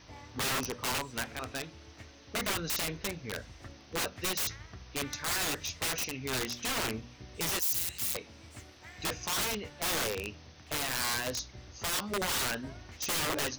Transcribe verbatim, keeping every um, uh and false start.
rounds or columns and that kind of thing. We're doing the same thing here. What this entire expression here is doing is it's saying, define A as from one to as